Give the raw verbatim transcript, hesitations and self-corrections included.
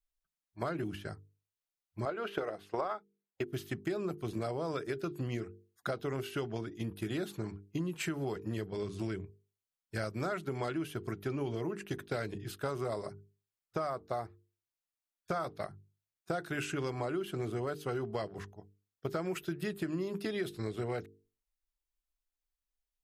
Малюся. Малюся росла и постепенно познавала этот мир, в котором все было интересным и ничего не было злым. И однажды Малюся протянула ручки к Тане и сказала: «Тата, тата». Так решила Малюся называть свою бабушку, потому что детям не интересно называть